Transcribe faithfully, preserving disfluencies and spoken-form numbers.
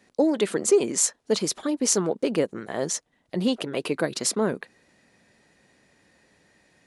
All the difference is that his pipe is somewhat bigger than theirs, and he can make a greater smoke.